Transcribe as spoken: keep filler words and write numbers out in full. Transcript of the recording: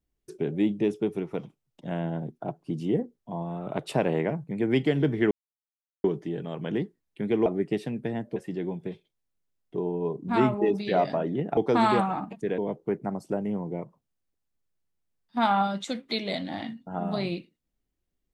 पे week days पे prefer आप कीजिए और अच्छा रहेगा, क्योंकि वीकेंड पे भीड़ होती है नॉर्मली, क्योंकि लोग वेकेशन पे हैं तो ऐसी जगहों पे, तो हाँ वीक वो डेज भी पे आप है। आइए, लोकल्स भी हाँ आएंगे, फिर आपको इतना मसला नहीं होगा। हाँ छुट्टी लेना है हाँ वही।